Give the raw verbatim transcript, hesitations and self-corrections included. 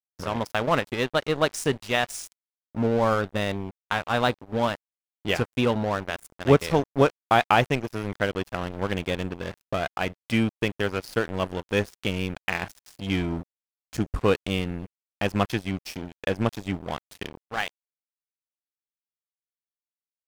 as almost I wanted to. It like it like suggests more than I, I like want yeah. to feel more invested than What's I do. What I, I think this is incredibly telling. We're going to get into this, but I do think there's a certain level of this game asks you to put in as much as you choose, as much as you want to. Right.